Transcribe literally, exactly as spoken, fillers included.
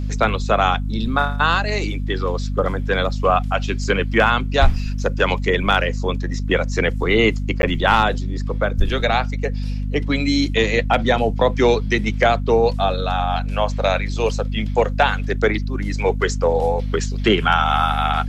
Quest'anno sarà il mare, inteso sicuramente nella sua accezione più ampia. Sappiamo che il mare è fonte di ispirazione poetica, di viaggi, di scoperte geografiche, e quindi eh, abbiamo proprio dedicato alla nostra risorsa più importante per il turismo questo, questo tema.